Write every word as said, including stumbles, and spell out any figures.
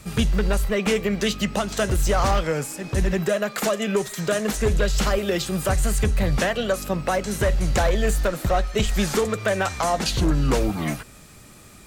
Beat mit ner Snare gegen dich, die Punchline des Jahres. In, in, in deiner Quali lobst du deinen Skill gleich heilig und sagst, es gibt kein Battle, das von beiden Seiten geil ist. Dann frag dich, wieso mit deiner Art schön Laune.